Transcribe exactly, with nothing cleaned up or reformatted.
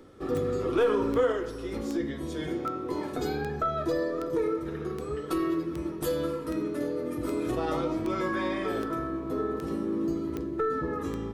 The little birds keep singing too. Flowers blooming.